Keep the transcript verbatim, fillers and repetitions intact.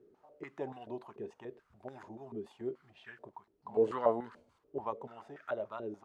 et tellement d'autres casquettes. Bonjour monsieur Michel Cocotte. Bonjour à vous. On va commencer à la base.